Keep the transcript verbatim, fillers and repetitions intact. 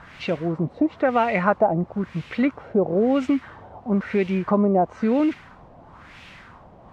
Rosenzüchter war. Er hatte einen guten Blick für Rosen und für die Kombination